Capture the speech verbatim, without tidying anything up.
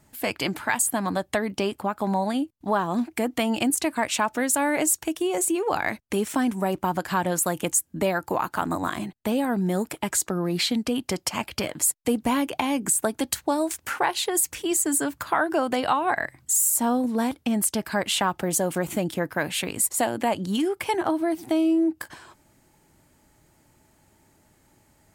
Perfect impress them on the third date guacamole? Well, good thing Instacart shoppers are as picky as you are. They find ripe avocados like it's their guac on the line. They are milk expiration date detectives. They bag eggs like the twelve precious pieces of cargo they are. So let Instacart shoppers overthink your groceries so that you can overthink